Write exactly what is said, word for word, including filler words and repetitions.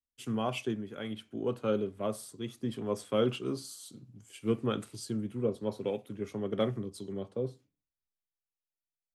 Maßstäben ich eigentlich beurteile, was richtig und was falsch ist. Ich würde mal interessieren, wie du das machst oder ob du dir schon mal Gedanken dazu gemacht hast.